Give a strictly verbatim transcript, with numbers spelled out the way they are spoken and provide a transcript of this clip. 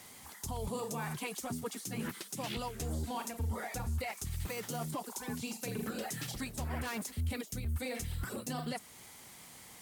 Whole hood wide, can't trust what you say. Talk low, move smart, never brag about stacks. Feds love talking, G's faded blood. Street talk times, chemistry and fear. Cutting up left.